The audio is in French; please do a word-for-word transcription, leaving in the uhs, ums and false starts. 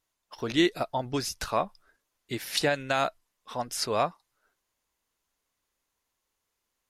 Relié à Ambositra et Fianarantsoa.